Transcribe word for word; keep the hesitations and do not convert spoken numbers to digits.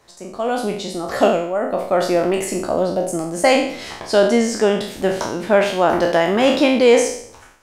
in colors, which is not color work. Of course, you're mixing colors, but it's not the same. So this is going to be the first one that I'm making this.